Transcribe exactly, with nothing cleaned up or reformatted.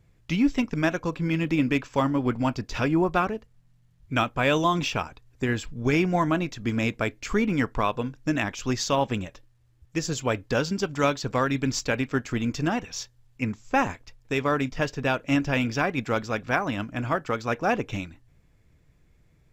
Do you think the medical community and Big Pharma would want to tell you about it? Not by a long shot. There's way more money to be made by treating your problem than actually solving it. This is why dozens of drugs have already been studied for treating tinnitus. In fact, they've already tested out anti-anxiety drugs like Valium and heart drugs like lidocaine.